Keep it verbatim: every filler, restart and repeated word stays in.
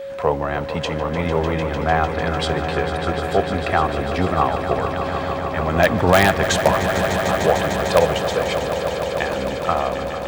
program teaching remedial reading and math to inner city kids through the Fulton County Juvenile Court. And when that grant expired, I walked into the television station and um,